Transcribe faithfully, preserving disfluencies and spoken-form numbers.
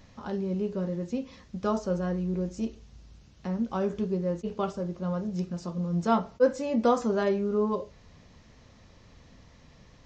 अलिअलि गरेर चाहिँ दस हजार युरो चाहिँ एन्ड अल टुगेदर एक वर्षभित्रमा चाहिँ जित्न सक्नुहुन्छ। यो चाहिँ दस हजार युरो